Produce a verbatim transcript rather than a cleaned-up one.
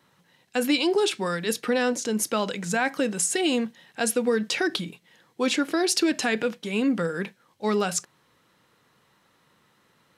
as the English word is pronounced and spelled exactly the same as the word turkey, which refers to a type of game bird or less